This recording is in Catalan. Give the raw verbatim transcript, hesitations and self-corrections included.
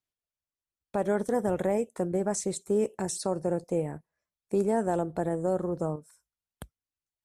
Per ordre del rei també va assistir a Sor Dorotea, filla de l'emperador Rodolf.